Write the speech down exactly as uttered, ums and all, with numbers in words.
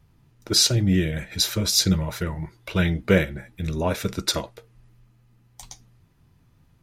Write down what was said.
The same year his first cinema film, playing Ben in "Life at the Top".